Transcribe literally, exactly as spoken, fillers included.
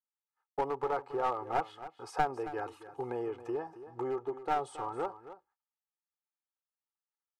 onu bırak ya Ömer, sen de gel Umeyr diye buyurduktan sonra